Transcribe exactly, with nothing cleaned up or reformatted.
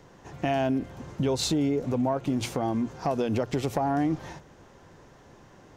and you'll see the markings from how the injectors are firing.